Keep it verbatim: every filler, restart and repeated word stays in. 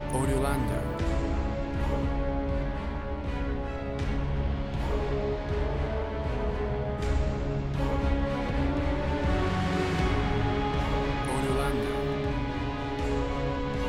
Audiolando.